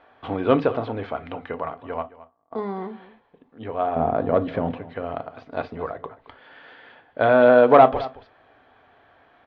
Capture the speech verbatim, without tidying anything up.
sont des hommes, certains sont des femmes. Donc euh, voilà, il y aura, mmh. il y aura, il y aura différents trucs à, à ce niveau-là, quoi. Euh, voilà pour ça.